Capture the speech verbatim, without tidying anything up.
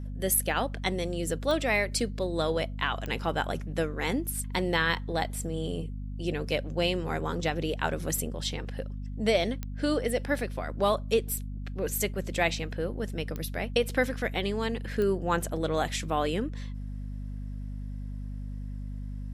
the scalp and then use a blow dryer to blow it out. And I call that like the rinse. And that lets me, you know, get way more longevity out of a single shampoo. Then who is it perfect for? Well, it's we'll stick with the dry shampoo with Makeover Spray. It's perfect for anyone who wants a little extra volume.